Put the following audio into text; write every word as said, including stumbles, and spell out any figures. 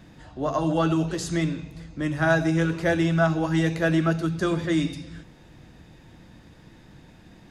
وأول قسم من هذه الكلمة وهي كلمة التوحيد